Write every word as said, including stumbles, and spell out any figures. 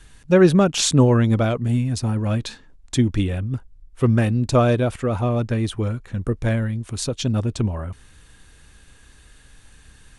There is much snoring about me as I write, two p m, from men tired after a hard day's work and preparing for such another tomorrow.